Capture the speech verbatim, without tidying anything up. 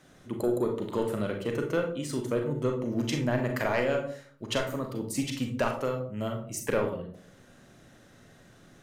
доколко е подготвена ракетата и съответно да получим най-накрая очакваната от всички дата на изстрелване.